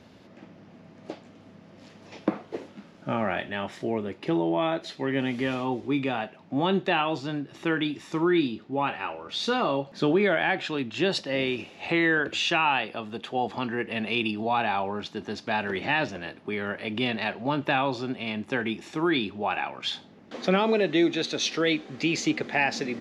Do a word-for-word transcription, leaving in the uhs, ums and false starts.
All right, now for the kilowatts, we're gonna go, we got one thousand thirty-three watt hours. So, so we are actually just a hair shy of the twelve eighty watt hours that this battery has in it. We are again at one thousand thirty-three watt hours. So now I'm gonna do just a straight D C capacity